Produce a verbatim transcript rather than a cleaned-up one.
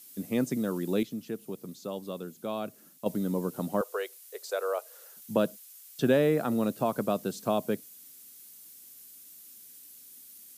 enhancing their relationships with themselves, others, God, helping them overcome heartbreak, et cetera. But today I'm going to talk about this topic